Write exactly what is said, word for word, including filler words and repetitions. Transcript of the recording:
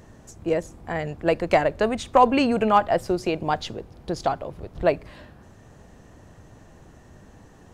Yes, and like a character which probably you do not associate much with to start off with. Like,